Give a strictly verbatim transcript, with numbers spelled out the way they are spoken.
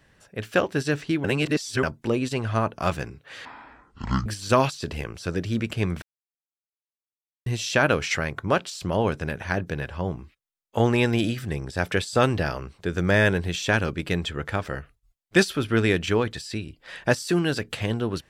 It felt as if he was running it in a blazing hot oven. It exhausted him so that he became his shadow shrank much smaller than it had been at home. Only in the evenings, after sundown, did the man and his shadow begin to recover. This was really a joy to see. As soon as a candle was